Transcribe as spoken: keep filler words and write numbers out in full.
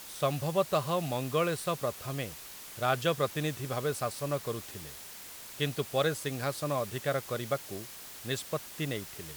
ସମ୍ଭବତଃ ମଙ୍ଗଳେଶ ପ୍ରଥମେ ରାଜପ୍ରତିନିଧି ଭାବେ ଶାସନ କରୁଥିଲେ, କିନ୍ତୁ ପରେ ସିଂହାସନ ଅଧିକାର କରିବାକୁ ନିଷ୍ପତ୍ତି ନେଇଥିଲେ ।